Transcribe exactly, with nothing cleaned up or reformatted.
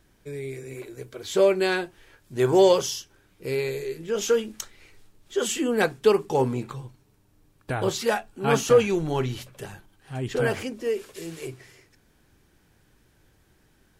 de, de, de persona, de voz. Eh, yo soy yo soy un actor cómico. Ta. O sea, no Ahí soy está. humorista. Ahí yo está. La gente... Eh,